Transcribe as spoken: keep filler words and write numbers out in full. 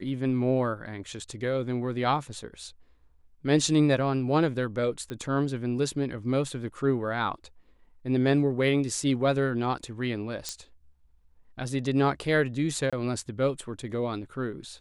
even more anxious to go than were the officers, mentioning that on one of their boats the terms of enlistment of most of the crew were out, and the men were waiting to see whether or not to re-enlist, as they did not care to do so unless the boats were to go on the cruise.